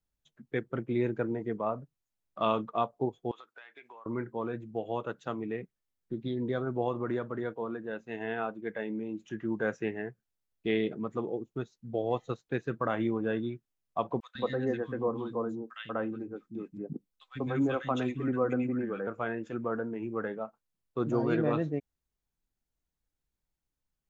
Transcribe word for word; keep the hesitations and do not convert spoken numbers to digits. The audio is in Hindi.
पेपर क्लियर करने के बाद अ, आपको हो सकता है कि गवर्नमेंट कॉलेज बहुत अच्छा मिले, क्योंकि इंडिया में बहुत बढ़िया बढ़िया कॉलेज ऐसे हैं आज के टाइम में, इंस्टीट्यूट ऐसे हैं कि मतलब उसमें बहुत सस्ते से पढ़ाई हो जाएगी। आपको पता ही है जैसे गवर्नमेंट कॉलेज में पढ़ाई बड़ी सस्ती होती है, तो भाई मेरा फाइनेंशियली बर्डन भी नहीं बढ़ेगा। फाइनेंशियल बर्डन नहीं बढ़ेगा तो जो भाई मेरे मैंने पास,